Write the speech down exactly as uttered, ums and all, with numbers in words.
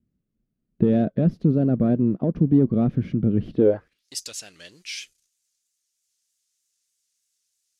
Der erste seiner beiden autobiografischen Berichte "Ist das ein Mensch?